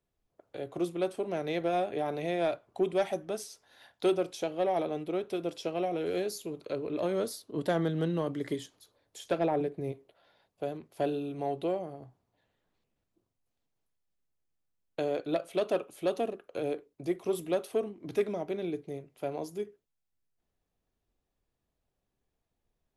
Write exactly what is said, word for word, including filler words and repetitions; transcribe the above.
كروس بلاتفورم يعني ايه بقى؟ يعني هي كود واحد بس، تقدر تشغله على الاندرويد، تقدر تشغله على الاي اس والاي او اس، وتعمل منه ابلكيشنز تشتغل على الاثنين. فاهم؟ فالموضوع آه لا، فلاتر فلاتر آه دي كروس بلاتفورم بتجمع بين الاثنين. فاهم قصدي؟